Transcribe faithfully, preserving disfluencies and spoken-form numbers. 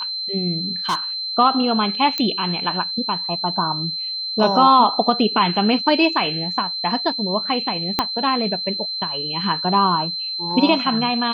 อืมค่ะก็มีประมาณแค่สี่อันเนี่ยหลักๆที่ป่านใช้ประจำอ๋อแล้วก็ปกติป่านจะไม่ค่อยได้ใส่เนื้อสัตว์แต่ถ้าเกิดสมมติว่าใครใส่เนื้อสัตว์ก็ได้เลยแบบเป็นอกไก่อย่างเงี้ยค่ะก็ได้อ๋อวิธีการค่ะทำง่ายมาก